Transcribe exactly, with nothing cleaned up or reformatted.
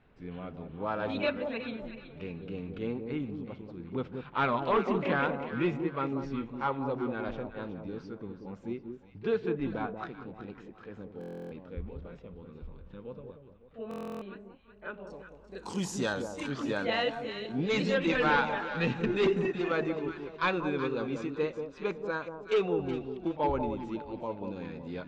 Donc voilà. Gang, gang, gang. Et ils nous ont pas choisi. Bref, alors en tout cas, n'hésitez pas à nous suivre, à vous abonner à la chaîne et à nous dire ce que vous pensez de ce débat très complexe et très important et très bon. C'est important, c'est important. Pour moi, c'est important. Crucial, crucial. N'hésitez pas, n'hésitez pas du coup à nous donner votre avis. C'était Spectin et Momo pour Parole Inutile. On parle pour ne rien dire.